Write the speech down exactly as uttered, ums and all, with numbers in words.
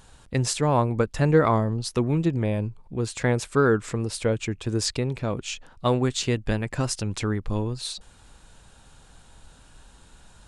In strong but tender arms, the wounded man was transferred from the stretcher to the skin couch on which he had been accustomed to repose.